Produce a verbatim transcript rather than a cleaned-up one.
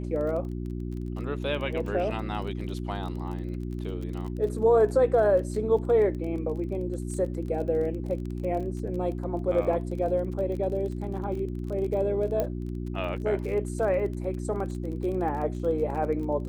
Euro. I wonder if they have like a version so. on that we can just play online too, you know? It's well, it's like a single player game, but we can just sit together and pick hands and like come up with oh. a deck together and play together. Is kind of how you play together with it. Oh, okay. Like it's uh, it takes so much thinking that actually having multiple